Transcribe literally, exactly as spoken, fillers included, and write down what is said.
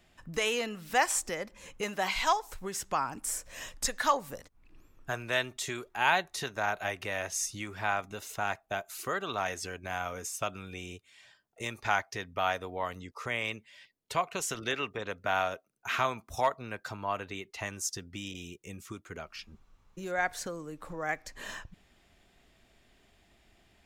They invested in the health response to COVID. And then to add to that, I guess, you have the fact that fertilizer now is suddenly impacted by the war in Ukraine. Talk to us a little bit about how important a commodity it tends to be in food production. You're absolutely correct.